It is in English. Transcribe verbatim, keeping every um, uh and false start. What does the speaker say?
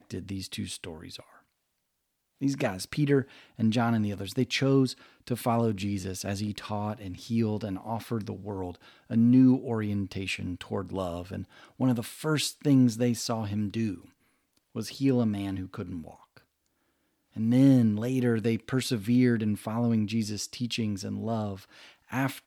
these two stories are. These guys, Peter and John and the others, they chose to follow Jesus as he taught and healed and offered the world a new orientation toward love. And one of the first things they saw him do was heal a man who couldn't walk. And then later they persevered in following Jesus' teachings and love after